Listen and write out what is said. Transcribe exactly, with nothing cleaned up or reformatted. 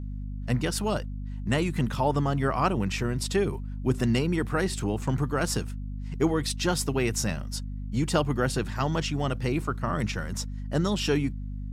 And guess what? Now you can call them on your auto insurance too with the Name Your Price tool from Progressive. It works just the way it sounds. You tell Progressive how much you want to pay for car insurance, and they'll show you